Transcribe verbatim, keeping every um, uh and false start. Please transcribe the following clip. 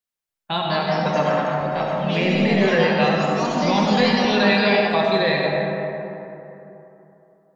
हाँ मैम मैं बता रहा हूँ बता मेनली जो रहेगा, नॉन वेज जो रहेगा वो काफ़ी रहेगा।